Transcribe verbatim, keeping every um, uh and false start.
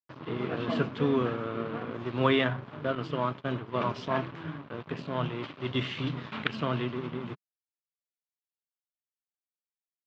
et euh, surtout euh, les moyens. Là, nous sommes en train de voir ensemble euh, quels sont les, les défis, quels sont les, les, les